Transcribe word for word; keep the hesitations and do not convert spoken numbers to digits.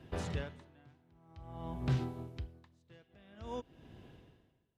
Steps now, stepping over.